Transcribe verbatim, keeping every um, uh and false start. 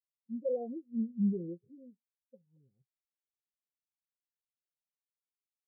มึงจะลองให้หมูขึ้นจานเหรอ